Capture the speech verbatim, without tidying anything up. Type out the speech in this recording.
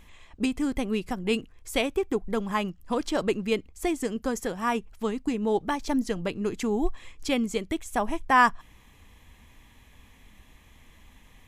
Bí thư Thành ủy khẳng định sẽ tiếp tục đồng hành, hỗ trợ bệnh viện xây dựng cơ sở hai với quy mô ba trăm giường bệnh nội trú trên diện tích sáu héc ta.